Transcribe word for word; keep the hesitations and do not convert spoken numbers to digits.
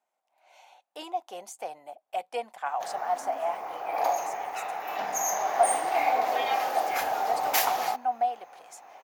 En af genstandene er den grav, som altså er en af deres ældste. Og en af der stod på sin normale plads,